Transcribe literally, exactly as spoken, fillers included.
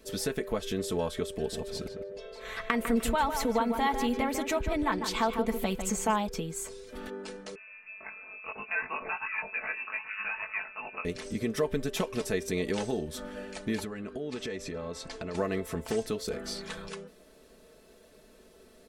Specific questions to ask your sports officers. And from twelve till one thirty, there is a drop-in lunch held with the Faith Societies. You can drop into chocolate tasting at your halls. These are in all the J C Rs and are running from four till six.